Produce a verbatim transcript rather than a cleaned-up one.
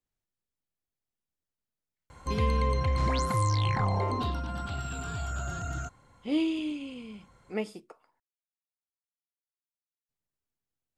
Y... México.